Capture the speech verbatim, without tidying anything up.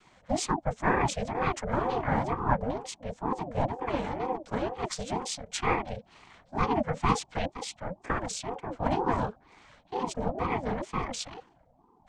He sympathized with the matrimonial arguments before the good of the man and plain exigence of charity. Let a professed papist or Protestant or what he will, he is no better than a Pharisee.